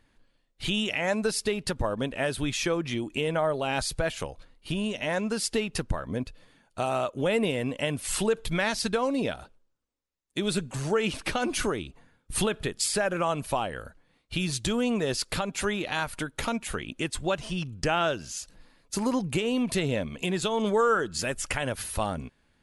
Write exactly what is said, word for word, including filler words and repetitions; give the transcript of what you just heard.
He and the State Department, as we showed you in our last special, he and the State Department uh, went in and flipped Macedonia. It was a great country. Flipped it, set it on fire. He's doing this country after country. It's what he does. It's a little game to him. In his own words, that's kind of fun.